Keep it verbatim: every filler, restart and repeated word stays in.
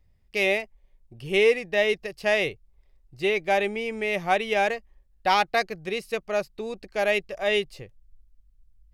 केँ घेरि दैत छै जे गर्मीमे हरियर टाटक दृश्य प्रस्तुत करैत अछि।